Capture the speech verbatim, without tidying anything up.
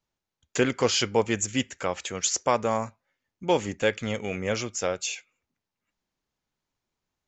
Tylko szybowiec Witka wciąż spada, bo Witek nie umie rzucać.